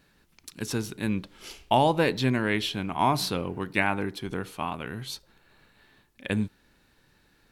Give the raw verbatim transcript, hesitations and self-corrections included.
It says, and all that generation also were gathered to their fathers. And